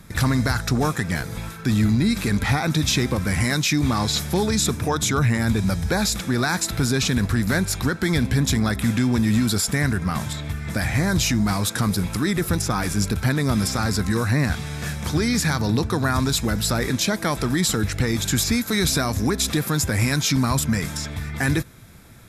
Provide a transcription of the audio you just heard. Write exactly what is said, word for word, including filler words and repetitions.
coming back to work again. The unique and patented shape of the Handshoe mouse fully supports your hand in the best relaxed position and prevents gripping and pinching like you do when you use a standard mouse. The Handshoe mouse comes in three different sizes depending on the size of your hand. Please have a look around this website and check out the research page to see for yourself which difference the Handshoe mouse makes. And if